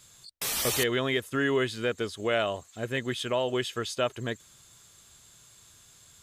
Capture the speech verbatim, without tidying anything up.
Okay, we only get three wishes at this well. I think we should all wish for stuff to make...